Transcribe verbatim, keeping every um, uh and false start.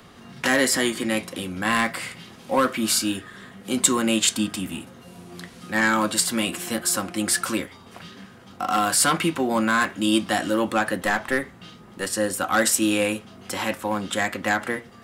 That is how you connect a Mac or a P C into an H D T V. Now, just to make th some things clear, uh, some people will not need that little black adapter that says the R C A to headphone jack adapter.